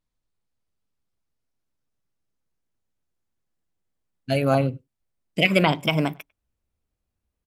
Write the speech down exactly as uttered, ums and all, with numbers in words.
ايوه ايوه. تريح دماغك، تريح دماغك.